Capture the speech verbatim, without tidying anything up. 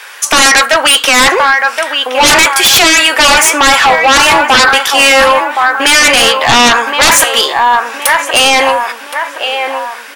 Start of the weekend. Start of the weekend. Wanted to share you guys my Hawaiian barbecue marinade um, recipe. And